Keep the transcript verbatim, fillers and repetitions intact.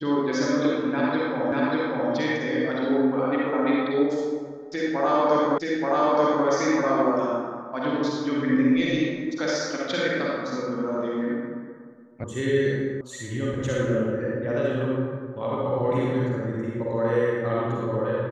जो जैसे मतलब नाम जब नाम जब पहुंचे थे और जो पुरानी पुरानी तोफ से पड़ा हुआ था से पड़ा हुआ था वैसे ही पड़ा हुआ था और जो उस जो बिल्डिंगें थी उसका स्ट्रक्चर कितना खूबसूरत लग रहा था। मुझे सीढ़ियों पे चढ़ रहे थे ज़्यादा जो लोग वहाँ पे पकौड़ी हमने खरीदी थी, पकौड़े आलू के पकौड़े